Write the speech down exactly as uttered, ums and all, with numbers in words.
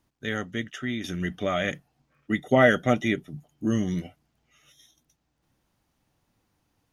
They are big trees and reply, require plenty of room.